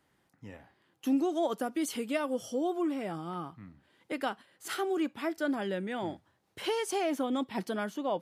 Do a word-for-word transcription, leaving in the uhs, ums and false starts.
예. 중국은 어차피 세계하고 호흡을 해야. 음. 그러니까 사물이 발전하려면 음. 폐쇄에서는 발전할 수가 없어요.